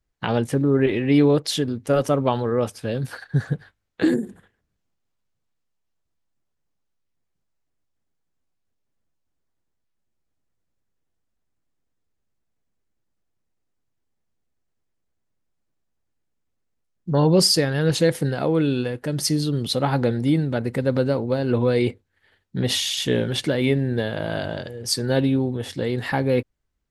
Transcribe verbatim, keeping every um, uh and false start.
عملت له ري, ري واتش التلات اربع مرات، فاهم؟ ما هو بص، يعني انا شايف ان اول كام سيزون بصراحة جامدين، بعد كده بدأوا بقى اللي هو ايه، مش مش لاقيين آه، سيناريو، مش لاقيين حاجة